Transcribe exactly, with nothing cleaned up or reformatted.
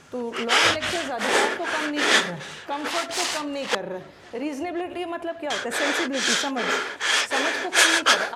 तो long lectures अधिकार को कम नहीं कर रहा है, कंफर्ट को कम नहीं कर रहा है। रीजनेबिलिटी मतलब क्या होता है? सेंसिबिलिटी, समझ, समझ को कम नहीं कर रहा है।